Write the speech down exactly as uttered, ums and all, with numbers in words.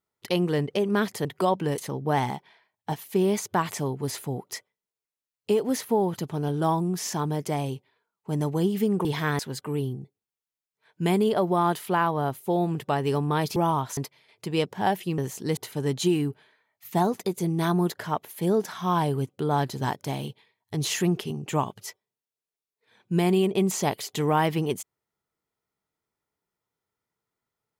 England it mattered gob little where, a fierce battle was fought. It was fought upon a long summer day, when the waving grass was green. Many a wild flower formed by the almighty grass, and to be a perfumer's lit for the dew, felt its enamelled cup filled high with blood that day, and shrinking dropped. Many an insect deriving its